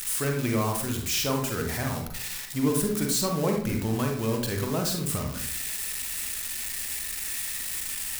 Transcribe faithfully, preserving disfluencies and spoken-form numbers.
friendly offers of shelter and help, you will think that some white people might well take a lesson from me.